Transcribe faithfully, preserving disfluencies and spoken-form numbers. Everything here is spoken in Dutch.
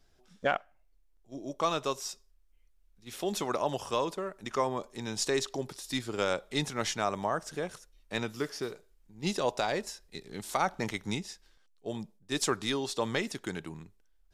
Ja. Hoe, hoe kan het dat die fondsen worden allemaal groter en die komen in een steeds competitievere internationale markt terecht en het lukt ze niet altijd, vaak denk ik niet, om dit soort deals dan mee te kunnen doen?